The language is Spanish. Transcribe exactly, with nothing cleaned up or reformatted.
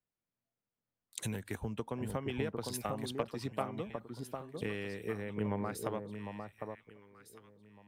en el que junto con mi familia pues estábamos participando. Eh, eh, mi mamá estaba, mi mamá estaba